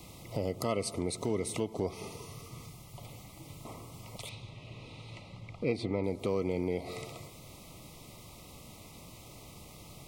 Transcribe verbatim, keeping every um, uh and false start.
kaheksakümmend kuues luku. Ensimmäinen, toinen, niin